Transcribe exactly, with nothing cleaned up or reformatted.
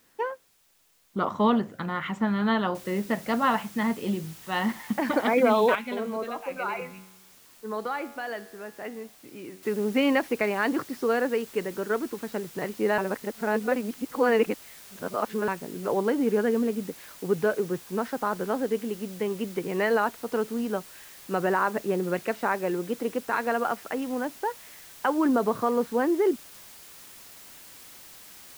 لأ خالص، أنا حاسة إن أنا لو ابتديت أركبها باحس إنها هاتقلب، ف آخر أيوه هو العجلة هو من غير الموضوع كله العجلات عايز دي. الموضوع عايز balance بس عايز ت توزني نفسِك يعني عندي أختي الصغيرة زيِّك كده جربت وفشلت، قالت لي: "لا أنا باركب وأنا راكبة." ما باقفش من العجل، والله دي رياضة جميلة جدًا، وبتض وبتنشّط عضلات الرجل جدًا، جدًا، يعني أنا لو قعدت فترة طويلة ما بالعبها يعني ما باركبش عجل وجيت ركبت عجلة بقى في أي مناسبة، أول ما باخلّص وأنزل